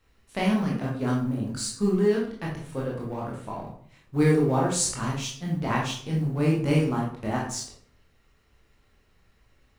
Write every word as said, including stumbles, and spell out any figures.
family of young minks who lived at the foot of the waterfall, where the water splashed and dashed in the way they liked best.